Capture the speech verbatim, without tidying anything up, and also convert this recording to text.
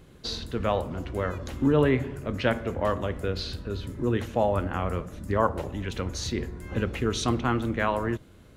development where really objective art like this has really fallen out of the art world. You just don't see it. It appears sometimes in galleries.